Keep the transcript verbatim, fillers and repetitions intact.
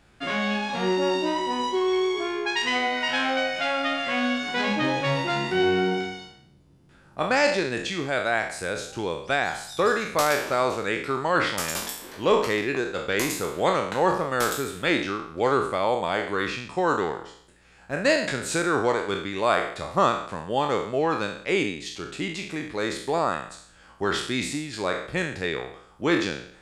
Imagine that you have access to a vast thirty-five thousand acre marshland located at the base of one of North America's major waterfowl migration corridors. And then consider what it would be like to hunt from one of more than eighty strategically placed blinds, where species like pintail, widgeon,